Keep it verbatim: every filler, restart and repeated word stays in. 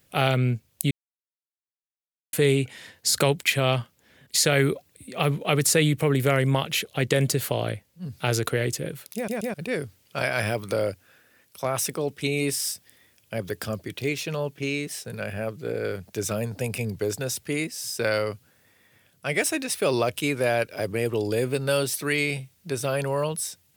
um, sculpture. So I, I would say you probably very much identify mm. as a creative. Yeah, yeah, yeah I do. I, I have the classical piece, I have the computational piece, and I have the design thinking business piece. So I guess I just feel lucky that I've been able to live in those three design worlds.